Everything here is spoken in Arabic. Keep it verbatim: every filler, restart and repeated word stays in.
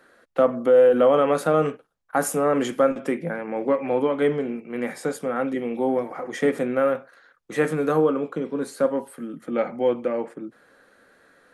طب آه، لو انا مثلا حاسس ان انا مش بنتج، يعني موضوع موضوع جاي من من احساس من عندي من جوه، وح- وشايف ان انا وشايف ان ده هو اللي ممكن يكون السبب في ال- في الاحباط ده او في ال...